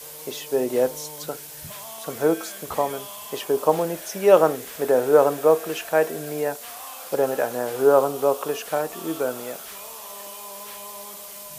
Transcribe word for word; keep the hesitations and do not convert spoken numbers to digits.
Ich will jetzt zu, zum Höchsten kommen. Ich will kommunizieren mit der höheren Wirklichkeit in mir oder mit einer höheren Wirklichkeit über mir.